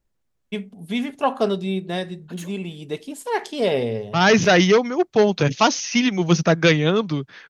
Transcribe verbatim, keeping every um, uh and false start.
Tipo, vive trocando de, né, de, de líder. Quem será que é? Mas aí é o meu ponto. É facílimo você tá ganhando